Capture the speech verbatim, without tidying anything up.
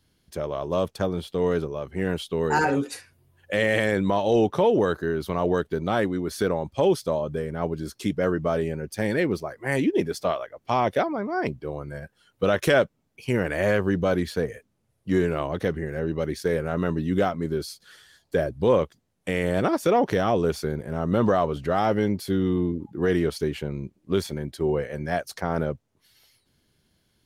teller. I love telling stories. I love hearing stories. I, and my old coworkers, when I worked at night, we would sit on post all day, and I would just keep everybody entertained. They was like, man, you need to start like a podcast. I'm like, I ain't doing that. But I kept hearing everybody say it. You know, I kept hearing everybody say it. And I remember you got me this, that book, and I said, okay, I'll listen. And I remember I was driving to the radio station listening to it. And that's kind of